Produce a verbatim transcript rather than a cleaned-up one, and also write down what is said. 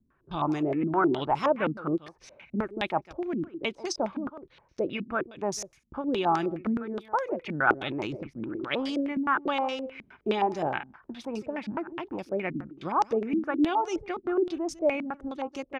common and normal to have those hooks, and it's like a pulley. It's just a hook that you put this pulley on to bring your furniture up, and they bring rain in that way. And uh, I was thinking, gosh, I'd, I'd be afraid I'd be dropping. And he's like, no, they still do it to this day. That's how they get their